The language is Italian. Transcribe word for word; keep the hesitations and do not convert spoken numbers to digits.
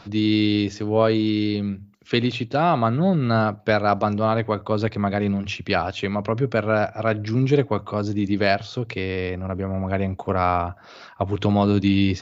di, se vuoi, felicità, ma non per abbandonare qualcosa che magari non ci piace, ma proprio per raggiungere qualcosa di diverso che non abbiamo magari ancora avuto modo di